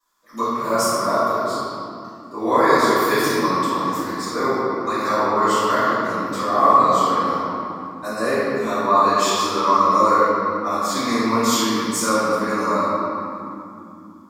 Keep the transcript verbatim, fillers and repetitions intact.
Look past the Raptors. The Warriors are fifty-one and twenty-three, so they're like have a worse record than Toronto does right now, and they have a lot of issues. They're on another uh, two-game win streak and seven and three in the